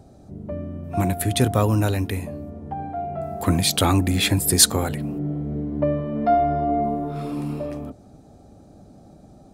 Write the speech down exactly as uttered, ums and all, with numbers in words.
మన ఫ్యూచర్ బాగుండాలంటే కొన్ని స్ట్రాంగ్ డిసిషన్స్ తీసుకోవాలి.